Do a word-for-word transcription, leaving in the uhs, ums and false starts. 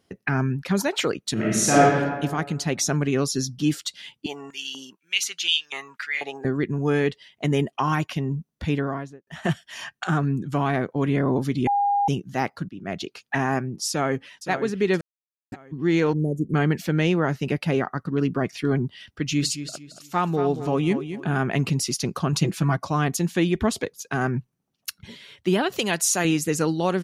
um, comes naturally to me. So if I can take somebody else's gift in the messaging and creating the written word, and then I can Peterize it um, via audio or video, I think that could be magic. Um, so that was a bit of a real magic moment for me where I think, okay, I could really break through and produce far more volume um, and consistent content for my clients and for your prospects. Um, the other thing I'd say is there's a lot of